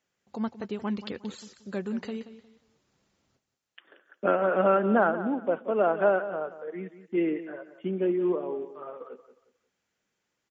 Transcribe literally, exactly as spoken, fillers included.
حکومت په دې غونډه کې اوس ګډون کوي؟ نه، موږ په خپل هغه دریځ کې ټینګ یو او